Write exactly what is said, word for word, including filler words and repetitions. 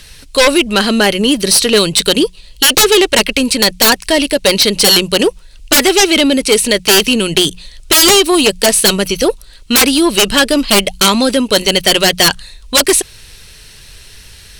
Covid మహమ్మారిని దృష్టిలో ఉంచుకుని ఇటీవల ప్రకటించిన తాత్కాలిక పెన్షన్ చెల్లింపును పదవీ విరమణ చేసిన తేదీ నుండి పీఏఓ యొక్క సమ్మతితో మరియు విభాగం హెడ్ ఆమోదం పొందిన తరువాత ఒక